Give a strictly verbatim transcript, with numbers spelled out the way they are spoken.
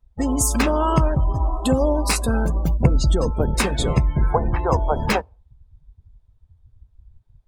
Be smart, don't start. Waste your potential. Waste your potential.